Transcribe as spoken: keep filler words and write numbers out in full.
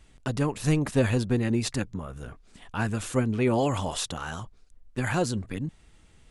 I don't think there has been any stepmother, either friendly or hostile. There hasn't been.